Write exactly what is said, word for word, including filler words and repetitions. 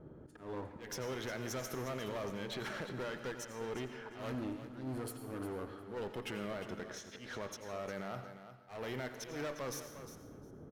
stalo. Jak sa hovorí, že ani zastruhaný vlas, nie? Či tak, tak sa hovorí. Ani, ani zastruhaný vlas. Bolo počuť, no aj to tak rýchla celá arena. Ale inak celý zápas